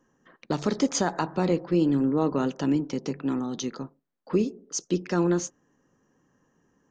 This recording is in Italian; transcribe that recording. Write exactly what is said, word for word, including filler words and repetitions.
La fortezza appare qui in un luogo altamente tecnologico. Qui spicca una